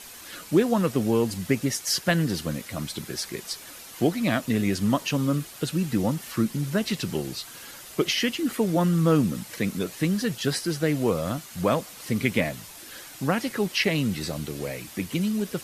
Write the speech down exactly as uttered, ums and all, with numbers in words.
We're one of the world's biggest spenders when it comes to biscuits, forking out nearly as much on them as we do on fruit and vegetables. But should you for one moment think that things are just as they were, well, think again. Radical change is underway, beginning with the